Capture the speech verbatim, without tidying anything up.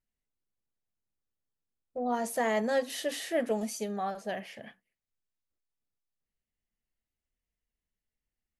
哇塞，那是市中心吗？算是。